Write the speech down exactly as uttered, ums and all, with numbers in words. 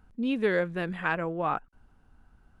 Neither of them had a watch.